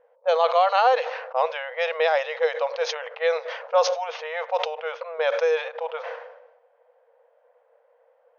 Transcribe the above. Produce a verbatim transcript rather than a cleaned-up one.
Denne karen her, han duger med Eirik Høytom til sulken fra spor syv på to tusen meter. to tusen